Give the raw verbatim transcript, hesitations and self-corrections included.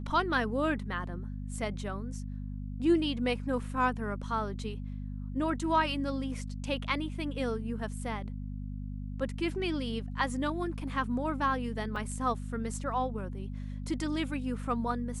"Upon my word, madam," said Jones, "you need make no farther apology, nor do I in the least take anything ill you have said. But give me leave, as no one can have more value than myself for Mister Allworthy, to deliver you from one mistake.